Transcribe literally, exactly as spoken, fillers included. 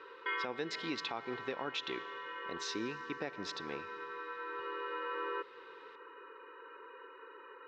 Salvinsky is talking to the Archduke, and see, he beckons to me.